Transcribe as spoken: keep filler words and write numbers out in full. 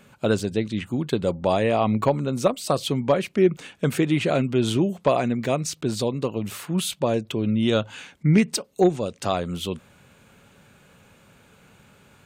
alles erdenklich Gute dabei. Am kommenden Samstag zum Beispiel empfehle ich einen Besuch bei einem ganz besonderen Fußballturnier mit Overtime. So